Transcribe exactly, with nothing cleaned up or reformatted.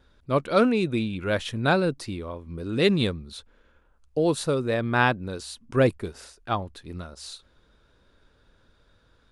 not only the rationality of millenniums, also their madness breaketh out in us.